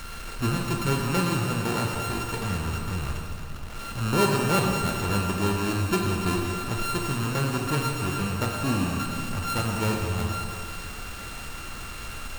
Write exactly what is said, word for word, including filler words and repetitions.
We have to take many humble efforts to end this thing. And more than one factor in the world of indignity of sitting among the gestures and buffoons of some great house.